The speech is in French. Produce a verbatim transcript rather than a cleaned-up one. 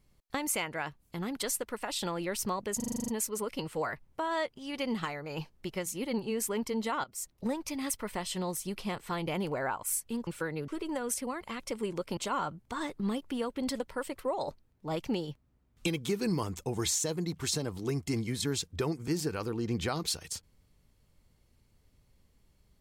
I'm Sandra, and I'm just the professional your small business was looking for. But you didn't hire me because you didn't use LinkedIn Jobs. LinkedIn has professionals you can't find anywhere else, including those who aren't actively looking for a job, but might be open to the perfect role, like me. In a given month, over seventy percent of LinkedIn users don't visit other leading job sites.